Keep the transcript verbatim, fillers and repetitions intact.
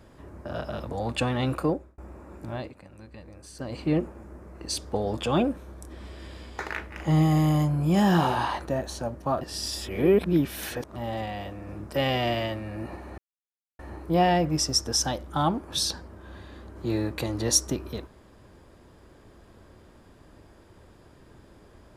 uh, ball joint ankle. All right, you can look at inside here. It's ball joint. And yeah, that's about really fit. And then yeah, this is the side arms. You can just stick it